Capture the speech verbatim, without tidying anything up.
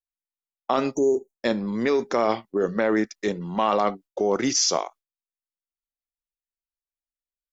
Anto and Milka were married in Mala Gorica.